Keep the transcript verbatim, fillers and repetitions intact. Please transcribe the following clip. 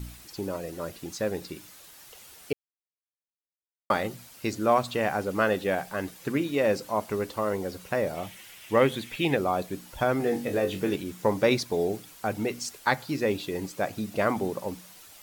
sixty-nine and nineteen seventy. In his last year as a manager and three years after retiring as a player, Rose was penalised with permanent ineligibility from baseball amidst accusations that he gambled on